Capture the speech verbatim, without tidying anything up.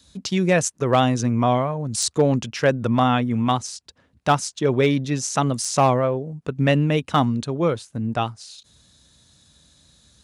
You guessed the rising morrow, and scorn to tread the mire you must. Dust your wages, son of sorrow, but men may come to worse than dust.